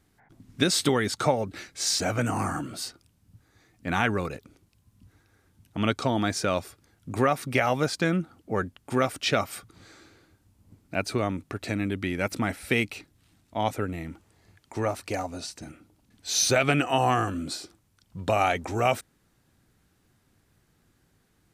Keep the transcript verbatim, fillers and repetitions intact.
This story is called Seven Arms, and I wrote it. I'm going to call myself Gruff Galveston or Gruff Chuff. That's who I'm pretending to be. That's my fake author name, Gruff Galveston. Seven Arms by Gruff